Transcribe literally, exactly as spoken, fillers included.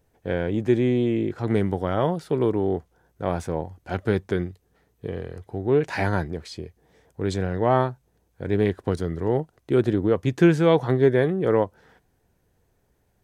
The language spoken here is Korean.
예, 이들이 각 멤버가 솔로로 나와서 발표했던 예, 곡을 다양한 역시 오리지널과 리메이크 버전으로 띄워드리고요. 비틀스와 관계된 여러